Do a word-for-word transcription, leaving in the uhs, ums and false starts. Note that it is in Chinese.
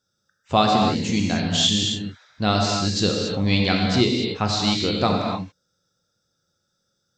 发现了一具男尸。那死者同源阳介，他是一个当铺。